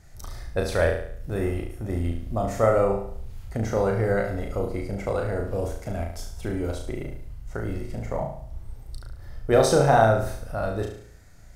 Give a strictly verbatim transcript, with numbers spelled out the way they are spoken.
That's right. The, the Manfrotto controller here and the Oki controller here both connect through U S B for easy control. We also have uh, the